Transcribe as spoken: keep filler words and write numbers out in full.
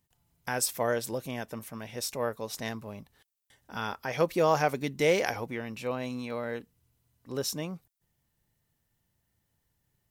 as far as looking at them from a historical standpoint. Uh, I hope you all have a good day. I hope you're enjoying your listening.